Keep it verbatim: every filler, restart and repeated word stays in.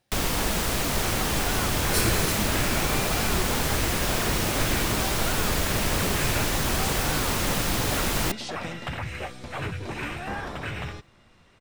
Shipping.